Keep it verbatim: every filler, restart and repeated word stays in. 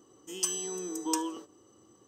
നീയുമ്പോൾ